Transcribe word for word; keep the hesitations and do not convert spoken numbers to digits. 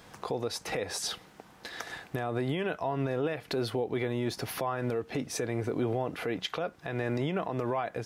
call this test. Now the unit on the left is what we're going to use to find the repeat settings that we want for each clip, and then the unit on the right is